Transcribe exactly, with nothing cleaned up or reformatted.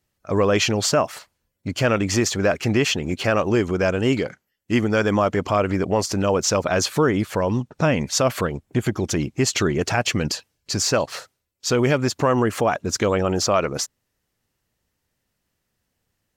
a relational self. You cannot exist without conditioning. You cannot live without an ego, even though there might be a part of you that wants to know itself as free from pain, suffering, difficulty, history, attachment to self. So we have this primary fight that's going on inside of us.